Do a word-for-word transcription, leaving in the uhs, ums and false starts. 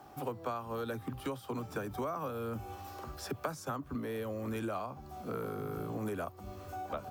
Par euh, la culture sur notre territoire, euh, c'est pas simple, mais on est là, euh, on est là.